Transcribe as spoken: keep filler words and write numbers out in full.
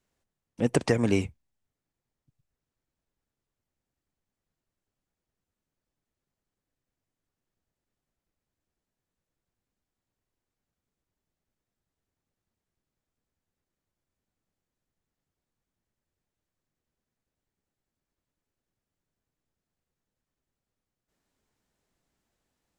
انت بتعمل ايه؟